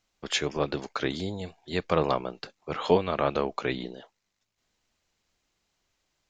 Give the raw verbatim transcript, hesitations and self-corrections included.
Очільником виконавчої влади в Україні є парламент – Верховна Рада України.